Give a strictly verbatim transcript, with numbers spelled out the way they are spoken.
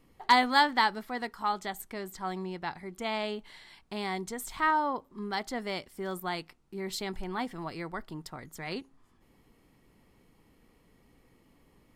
I love that. Before the call, Jessica was telling me about her day and just how much of it feels like your Champagne life and what you're working towards, right?